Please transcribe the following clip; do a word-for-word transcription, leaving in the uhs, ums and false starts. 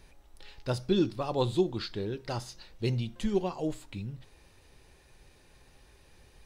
Das Bild war aber so gestellt, dass, wenn die Türe aufging,